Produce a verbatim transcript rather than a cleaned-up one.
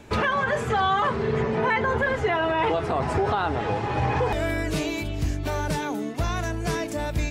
看我的手，拍到特写了没？我操，出汗了都。